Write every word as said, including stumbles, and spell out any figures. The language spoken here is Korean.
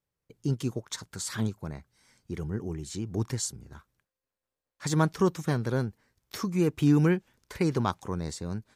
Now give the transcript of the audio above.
인기곡 차트 상위권에 이름을 올리지 못했습니다. 하지만 트로트 팬들은 특유의 비음을 트레이드마크로 내세운